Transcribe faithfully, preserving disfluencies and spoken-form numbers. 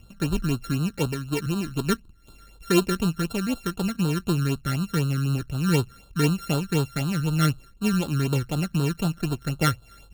covid mười chín ở Bệnh viện Hữu nghị Việt Đức. Sở Y tế thành phố cho biết số ca mắc mới từ mười tám giờ ngày mùng một tháng mười đến sáu giờ sáng ngày hôm nay ghi nhận mười bảy ca mắc mới trong khu vực phong tỏa.